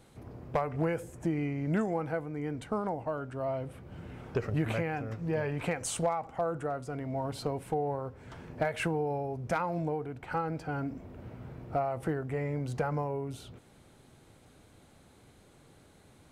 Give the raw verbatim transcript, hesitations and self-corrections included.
But with the new one having the internal hard drive, different you connector. can't yeah you can't swap hard drives anymore. So for actual downloaded content uh, for your games, demos,